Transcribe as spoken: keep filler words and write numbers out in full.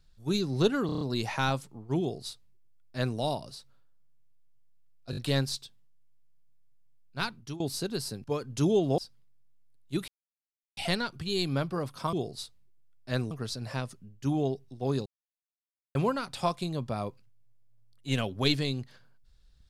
We literally have rules and laws against not dual citizen, but dual laws. You cannot be a member of Congress and Congress and have dual loyalty. And we're not talking about, you know, waving